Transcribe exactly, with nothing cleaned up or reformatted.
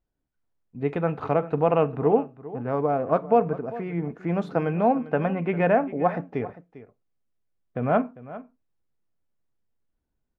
دي كده انت خرجت بره البرو اللي هو بقى الاكبر، بتبقى في في نسخه منهم تمانية جيجا رام و1 تيرا. تمام.